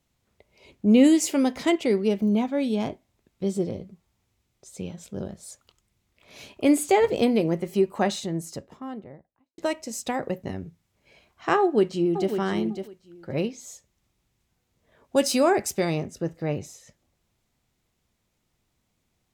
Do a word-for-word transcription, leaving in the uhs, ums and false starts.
News from a country we have never yet visited. C S Lewis. Instead of ending with a few questions to ponder, I'd like to start with them. How would you How define would you, would you... grace? What's your experience with grace?